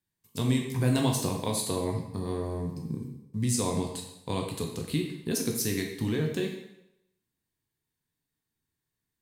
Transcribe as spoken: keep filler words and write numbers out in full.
ami bennem azt a, azt a, a bizalmat alakította ki, hogy ezek a cégek túlélték,